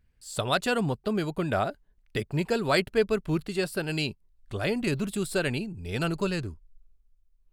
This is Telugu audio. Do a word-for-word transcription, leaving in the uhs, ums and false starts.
సమాచారం మొత్తం ఇవ్వకుండా టెక్నికల్ వైట్ పేపర్ పూర్తి చేస్తానని క్లయింట్ ఎదురు చూస్తారని నేను అనుకోలేదు.